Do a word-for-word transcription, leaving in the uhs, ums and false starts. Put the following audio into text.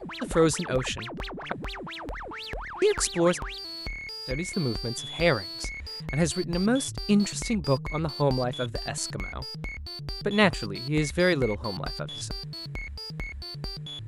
the frozen ocean. He explores, studies the movements of herrings, and has written a most interesting book on the home life of the Eskimo. But naturally, he has very little home life of his own.